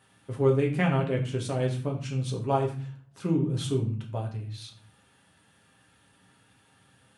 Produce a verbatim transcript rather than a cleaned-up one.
Therefore, they cannot exercise functions of life through assumed bodies.